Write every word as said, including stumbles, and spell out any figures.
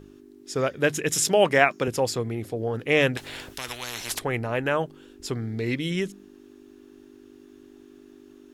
So that, that's it's a small gap, but it's also a meaningful one. And by the way, he's twenty-nine now, so maybe he's